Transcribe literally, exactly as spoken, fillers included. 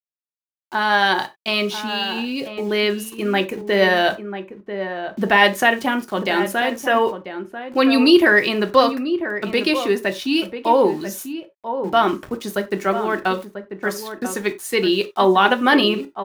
Uh, and she uh, and lives she in like the in like the the bad side of town. It's called Downside. So called downside. when so you meet her in the book, you meet her a big issue book, is that she owes that she owes Bump, which is like the drug lord of like the her specific city, a lot of money.